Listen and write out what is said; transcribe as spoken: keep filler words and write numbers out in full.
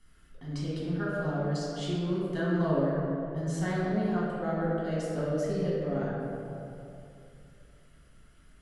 and taking her flowers, she moved them lower and silently helped Robert place those he had brought.